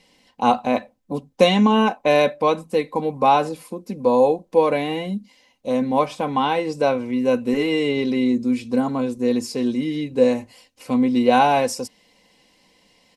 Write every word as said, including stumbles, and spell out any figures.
A- é, o tema é, pode ter como base futebol, porém é, mostra mais da vida dele, dos dramas dele ser líder, familiar, essas